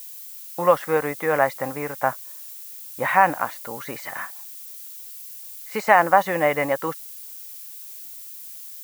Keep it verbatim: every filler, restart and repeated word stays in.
Ulos vyöryi työläisten virta ja hän astuu sisään. Sisään väsyneiden ja tus...